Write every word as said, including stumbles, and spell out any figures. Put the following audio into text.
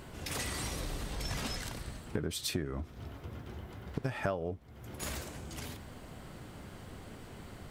Okay, there's two. What the hell?